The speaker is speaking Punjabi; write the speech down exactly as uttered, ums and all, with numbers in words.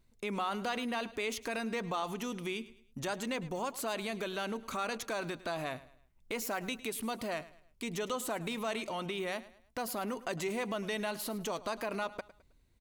ਇਮਾਨਦਾਰੀ ਨਾਲ ਪੇਸ਼ ਕਰਨ ਦੇ ਬਾਵਜੂਦ ਵੀ ਜੱਜ ਨੇ ਬਹੁਤ ਸਾਰੀਆਂ ਗੱਲਾਂ ਨੂੰ ਖਾਰਜ ਕਰ ਦਿੱਤਾ ਹੈ। ਇਹ ਸਾਡੀ ਕਿਸਮਤ ਹੈ ਕਿ ਜਦੋਂ ਸਾਡੀ ਵਾਰੀ ਆਉਂਦੀ ਹੈ ਤਾਂ ਸਾਨੂੰ ਅਜਿਹੇ ਬੰਦੇ ਨਾਲ ਸਮਝੌਤਾ ਕਰਨਾ ਪੈ